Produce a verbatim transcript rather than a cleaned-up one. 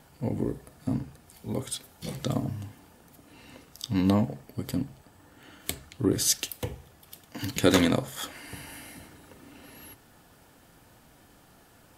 over and locked down. And now we can risk cutting it off.